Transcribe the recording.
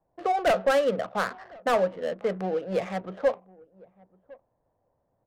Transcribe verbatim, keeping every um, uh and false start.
中的观影的话，那我觉得这部也还不错。